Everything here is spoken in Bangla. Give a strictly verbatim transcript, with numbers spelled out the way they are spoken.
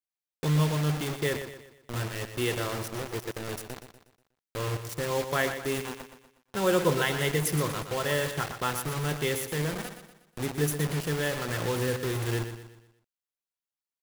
অন্য কোনো টিমকে মানে দিয়ে দেওয়া হয়েছিল, বেঁচে দেওয়া হয়েছিল। তো হচ্ছে ও কয়েকদিন না ওইরকম লাইন লাইটে ছিল না। পরে বার্সেলোনা টেস্ট হয়ে গেলে রিপ্লেসমেন্ট হিসেবে মানে ও যেহেতু ইনজুরি